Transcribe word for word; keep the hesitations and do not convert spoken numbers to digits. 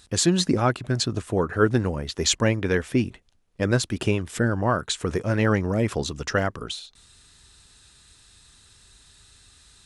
As soon as the occupants of the fort heard the noise, they sprang to their feet, and thus became fair marks for the unerring rifles of the trappers.